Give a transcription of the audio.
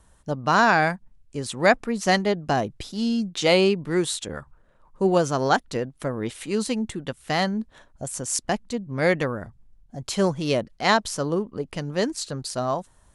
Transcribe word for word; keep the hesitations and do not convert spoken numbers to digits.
The bar is represented by P J Brewster, who was elected for refusing to defend a suspected murderer until he had absolutely convinced himself